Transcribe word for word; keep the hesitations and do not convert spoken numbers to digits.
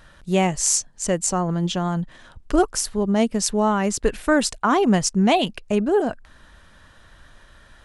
"Yes," said Solomon John, "books will make us wise, but first I must make a book."